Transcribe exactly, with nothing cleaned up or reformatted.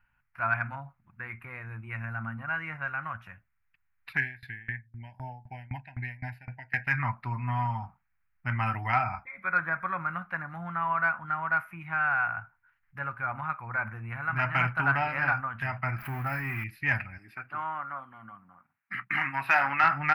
Trabajemos de que de diez de la mañana a diez de la noche. Sí, sí. No- o podemos también hacer paquetes nocturnos de madrugada. Sí, pero ya por lo menos tenemos una hora, una hora fija de lo que vamos a cobrar, de diez de la De mañana hasta las apertura, diez de la de, de noche. apertura y cierre, dices tú. No, no, no, no, no. O sea, una, una